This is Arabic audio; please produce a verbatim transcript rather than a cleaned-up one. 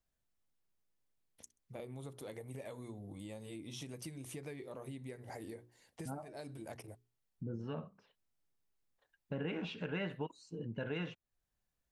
لا الموزة بتبقى جميلة قوي، ويعني الجيلاتين اللي فيها ده بيبقى رهيب يعني الحقيقة، بتسند اه القلب الأكلة. بالظبط. الريش الريش بص انت الريش